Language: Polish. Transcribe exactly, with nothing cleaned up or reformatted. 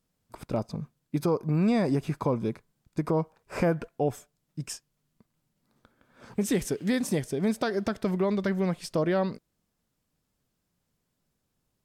wtracą. I to nie jakichkolwiek, tylko head of X. Więc nie chcę, więc nie chcę. Więc tak, tak to wygląda, tak wygląda historia.